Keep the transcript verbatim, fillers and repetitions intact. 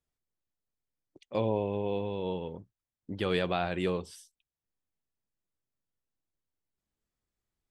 Oh, yo vi a varios.